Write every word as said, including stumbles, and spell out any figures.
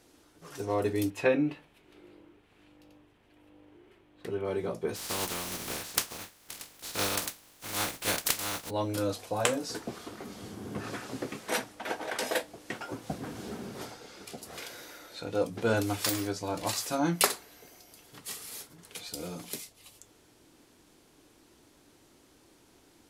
They've already been tinned, so they've already got a bit of solder on them basically. So I might get my long nose pliers. So I don't burn my fingers like last time. So